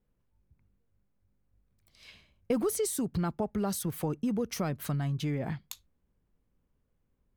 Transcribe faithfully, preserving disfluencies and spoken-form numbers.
Egusi soup na popular soup for Igbo tribe for Nigeria.